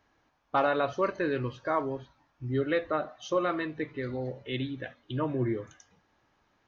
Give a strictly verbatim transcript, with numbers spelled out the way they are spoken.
Para la suerte de los cabos, Violeta solamente quedó herida y no murió.